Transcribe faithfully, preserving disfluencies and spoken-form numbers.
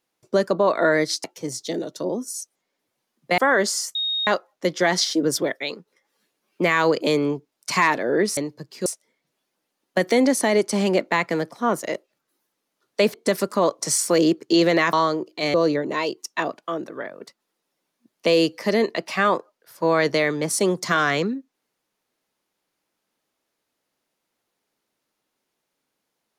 inexplicable urge to his genitals. First, out the dress she was wearing, now in tatters and peculiar, but then decided to hang it back in the closet. They found it difficult to sleep even after a long and peculiar night out on the road. They couldn't account for their missing time